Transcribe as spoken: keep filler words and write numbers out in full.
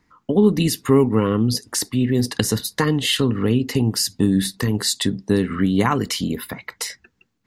All of these programs experienced a substantial ratings boost thanks to the reality effect.